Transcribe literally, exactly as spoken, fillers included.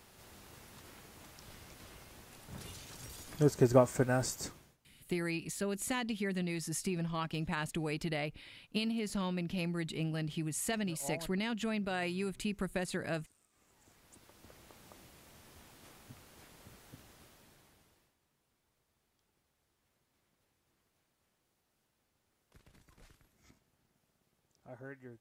This kid's got finessed. Theory. So it's sad to hear the news that Stephen Hawking passed away today in his home in Cambridge, England. He was seventy-six. We're now joined by U of T professor of I heard your